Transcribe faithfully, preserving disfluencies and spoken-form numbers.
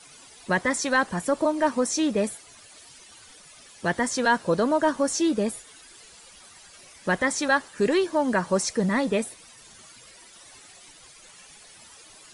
私はパソコンが欲しいです。私は子供が欲しいです。私は古い本が欲しくないです。